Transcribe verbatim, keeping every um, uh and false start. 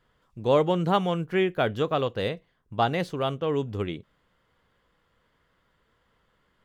গড়বন্ধা মন্ত্ৰীৰ কাৰ্যকালতে বানে চূড়ান্ত ৰূপ ধৰি